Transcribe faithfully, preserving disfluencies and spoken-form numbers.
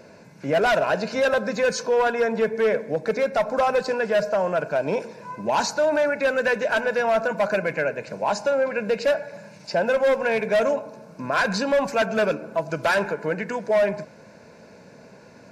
ఎలా రాజకీయ లబ్ధి చేర్చుకోవాలి అని చెప్పి ఒకటే తప్పుడు ఆలోచనలు చేస్తా ఉన్నారు. కానీ వాస్తవం ఏమిటి అన్నది అన్నదే మాత్రం పక్కన పెట్టాడు అధ్యక్ష. వాస్తవం ఏమిటి అధ్యక్ష, చంద్రబాబు నాయుడు గారు maximum flood level of the bank twenty two point